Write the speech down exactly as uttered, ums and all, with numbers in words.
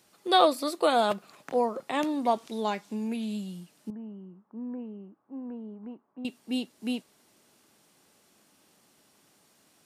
No, subscribe or end up like me. Me, me, me, me, beep, beep, beep.